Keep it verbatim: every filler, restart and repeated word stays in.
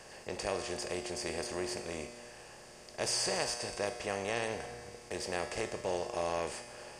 intelligence agency has recently assessed that Pyongyang is now capable of